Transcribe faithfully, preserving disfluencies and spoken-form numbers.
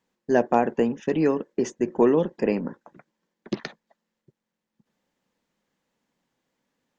La parte inferior es de color crema.